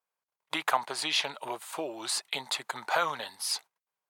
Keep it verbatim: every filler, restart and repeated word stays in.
Decomposition of a force into components.